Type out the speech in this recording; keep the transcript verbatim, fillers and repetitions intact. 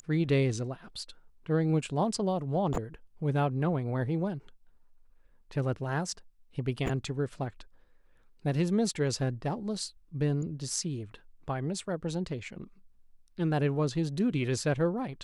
Three days elapsed, during which Launcelot wandered without knowing where he went, till at last he began to reflect that his mistress had doubtless been deceived by misrepresentation, and that it was his duty to set her right.